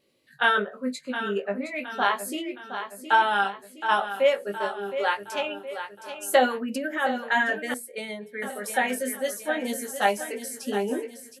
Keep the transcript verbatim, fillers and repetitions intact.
Um, which could um, be a very classy, classy uh, outfit with a little black tank. So we do have uh, this in three or four sizes. This one is a size sixteen.